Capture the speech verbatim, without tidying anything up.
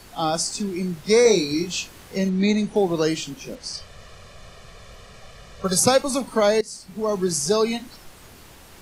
us to engage in meaningful relationships. For disciples of Christ who are resilient,